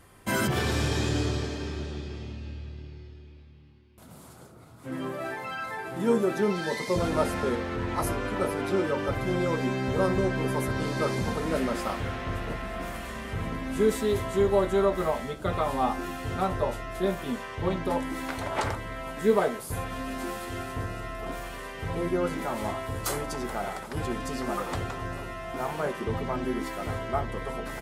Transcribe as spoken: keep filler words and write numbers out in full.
いよいよ準備も整いまして、明日くがつじゅうよっか金曜日、グランドオープンさせていただくことになりました。じゅうし、じゅうご、じゅうろくのみっかかんは、なんと全品ポイントじゅうばいです。営業時間はじゅういちじからにじゅういちじまで、なんば駅ろくばん出口からなんと徒歩